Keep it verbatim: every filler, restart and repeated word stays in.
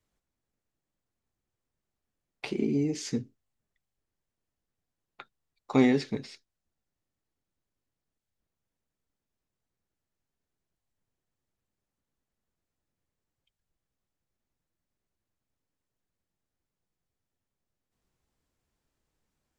Que isso? Conheço, conheço.